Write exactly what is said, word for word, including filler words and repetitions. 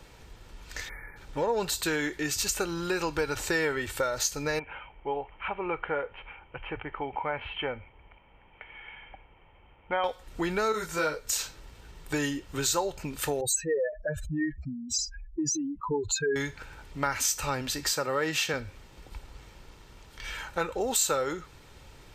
What I want to do is just a little bit of theory first, and then we'll have a look at a typical question. Now, we know that the resultant force here, F newtons, is equal to mass times acceleration. And also,